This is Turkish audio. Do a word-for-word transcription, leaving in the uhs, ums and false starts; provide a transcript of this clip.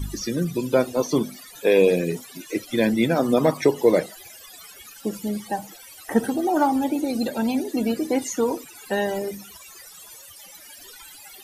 kitlesinin bundan nasıl e, etkilendiğini anlamak çok kolay. Kesinlikle. Katılım oranları ile ilgili önemli bir veri de şu, e,